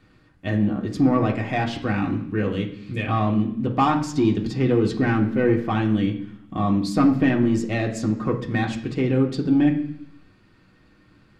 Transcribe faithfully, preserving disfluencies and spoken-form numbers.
And it's more like a hash brown, really. Yeah. Um, the boxty, the potato is ground very finely. Um, some families add some cooked mashed potato to the mix.